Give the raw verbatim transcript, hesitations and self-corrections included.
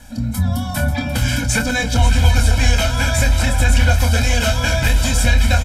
C'est un étang qui vont le subir, cette tristesse qui doit contenir, l'aide du ciel qui doit